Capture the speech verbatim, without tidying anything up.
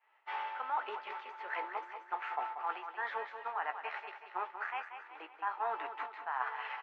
Comment éduquer sereinement ses enfants quand les injonctions à la perfection pressent les parents de toutes parts?